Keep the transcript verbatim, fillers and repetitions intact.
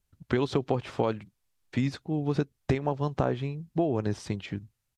pelo seu portfólio físico, você tem uma vantagem boa nesse sentido.